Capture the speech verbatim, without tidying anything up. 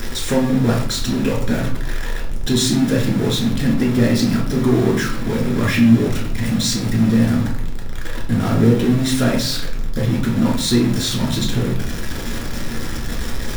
from the blacks to the doctor to see that he wasn't intently gazing up the gorge where the rushing water came seething down, and I read in his face that he could not see the slightest hope.